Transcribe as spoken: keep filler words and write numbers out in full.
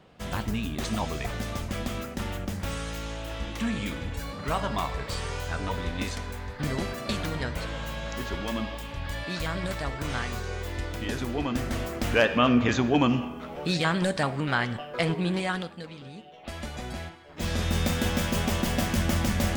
That knee is knobbly. Do you, Brother Marcus, have knobbly knees? No, he do not. It's a woman. He am not a woman. He is a woman. That monk is a woman. He am not a woman, and mine are not nobly.